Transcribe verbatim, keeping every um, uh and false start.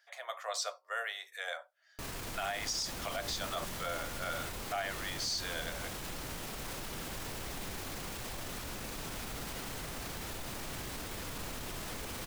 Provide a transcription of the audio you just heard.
I came across a very uh, nice collection of uh, uh, diaries. Uh,